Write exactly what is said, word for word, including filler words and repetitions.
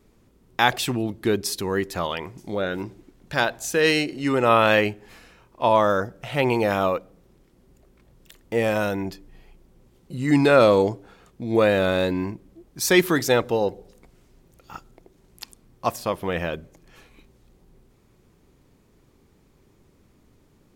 actual good storytelling. When, Pat, say you and I are hanging out and you know when, say, for example, off the top of my head,